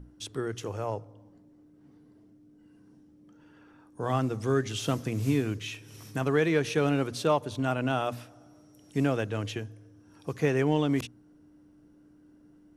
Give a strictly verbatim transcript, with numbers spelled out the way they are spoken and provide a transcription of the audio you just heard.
spiritual help. We're on the verge of something huge. Now, the radio show in and of itself is not enough. You know that, don't you? Okay, they won't let me